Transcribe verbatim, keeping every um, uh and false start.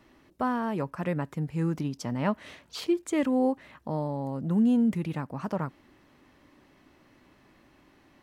오빠 역할을 맡은 배우들이 있잖아요. 실제로 어, 농인들이라고 하더라고요.